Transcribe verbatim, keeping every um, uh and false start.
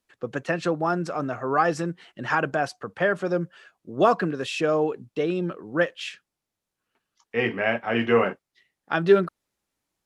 but potential ones on the horizon and how to best prepare for them. Welcome to the show, Dame Rich. Hey, Matt. How you doing? I'm doing